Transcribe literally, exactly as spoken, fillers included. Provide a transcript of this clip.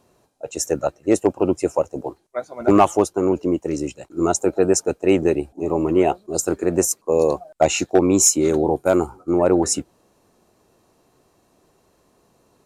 aceste date. Este o producție foarte bună. Cum a fost în ultimii treizeci de ani. Dumneavoastră credeți că traderii din România, dumneavoastră credeți că ca și Comisie Europeană nu are o situație